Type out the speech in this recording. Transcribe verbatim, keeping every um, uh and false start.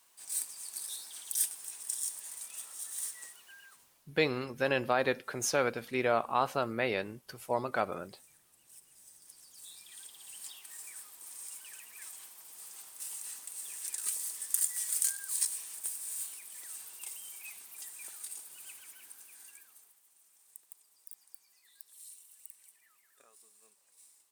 Byng then invited Conservative leader Arthur Meighen to form a government.